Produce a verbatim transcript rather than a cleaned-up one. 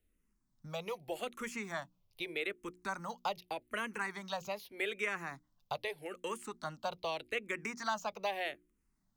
ਮੈਨੂੰ ਬਹੁਤ ਖੁਸ਼ੀ ਹੈ ਕਿ ਮੇਰੇ ਪੁੱਤਰ ਨੂੰ ਅੱਜ ਆਪਣਾ ਡਰਾਈਵਿੰਗ ਲਾਇਸੈਂਸ ਮਿਲ ਗਿਆ ਹੈ ਅਤੇ ਹੁਣ ਉਹ ਸੁਤੰਤਰ ਤੌਰ 'ਤੇ ਗੱਡੀ ਚਲਾ ਸਕਦਾ ਹੈ।